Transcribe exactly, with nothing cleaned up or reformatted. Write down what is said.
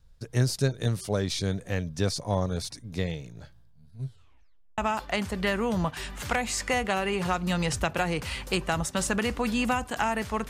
instant inflation and dishonest gain. Enter the Room v pražské galerii hlavního města Prahy. I tam jsme se byli podívat a report